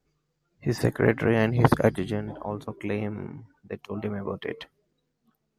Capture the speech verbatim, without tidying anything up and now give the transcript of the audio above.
His secretary and his adjutant also claim they told him about it.